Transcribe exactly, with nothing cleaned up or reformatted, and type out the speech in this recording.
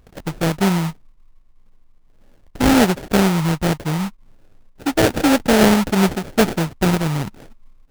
of their dinner. Tired of staying in her bedroom, she got to the phone to Missus Fisher's betterment.